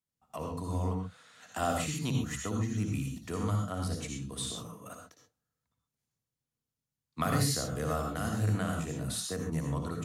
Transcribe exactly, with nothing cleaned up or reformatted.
alkohol a všichni už toužili být doma a začít oslavovat. Marisa byla nádherná žena s temně modro